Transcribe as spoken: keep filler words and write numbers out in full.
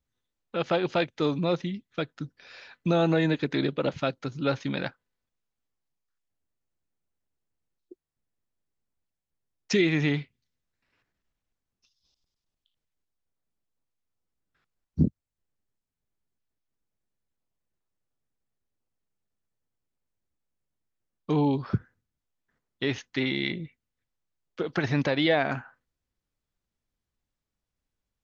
Fa- Factos, ¿no? Sí, factos. No, no hay una categoría para factos, lástima. Sí, sí, sí. Uh, este, pre- presentaría,